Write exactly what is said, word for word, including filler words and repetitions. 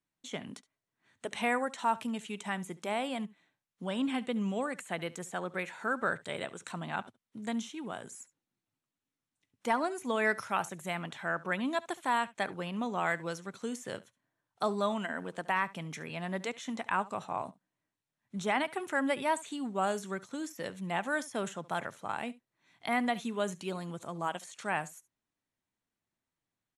The pair were talking a few times a day, and Wayne had been more excited to celebrate her birthday that was coming up than she was. Dellen's lawyer cross-examined her, bringing up the fact that Wayne Millard was reclusive, a loner with a back injury and an addiction to alcohol. Janet confirmed that yes, he was reclusive, never a social butterfly, and that he was dealing with a lot of stress.